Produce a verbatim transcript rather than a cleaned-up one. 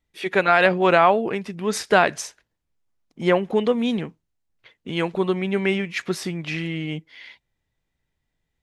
Fica na área rural entre duas cidades. E é um condomínio. E é um condomínio meio, tipo assim, de